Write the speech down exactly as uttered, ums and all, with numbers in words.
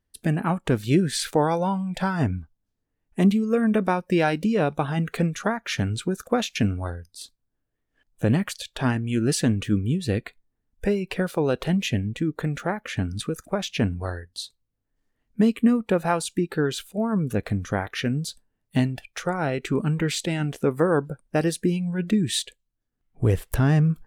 It's been out of use for a long time, and you learned about the idea behind contractions with question words. The next time you listen to music, pay careful attention to contractions with question words. Make note of how speakers form the contractions and try to understand the verb that is being reduced. With time,